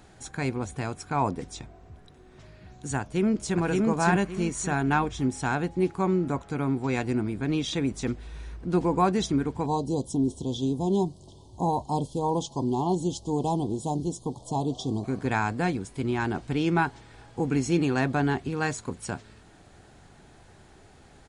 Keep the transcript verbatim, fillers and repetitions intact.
i vlasteotska odeća. Zatim ćemo razgovarati sa naučnim savjetnikom, doktorom Vujadinom Ivaniševićem, dugogodišnjim rukovodiocem istraživanja o arheološkom nalazištu ranovizantijskog caričinog grada Justinijana Prima u blizini Lebana i Leskovca,